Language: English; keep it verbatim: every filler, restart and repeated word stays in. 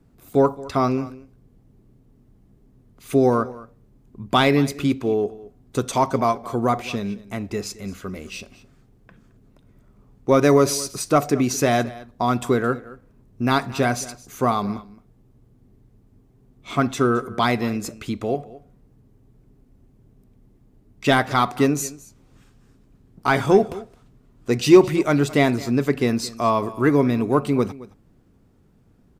forked tongue for Biden's people to talk about corruption and disinformation. Well, there was stuff to be said on Twitter, not just from Hunter Biden's people. Jack Hopkins, I hope the G O P understands the significance of Riggleman working with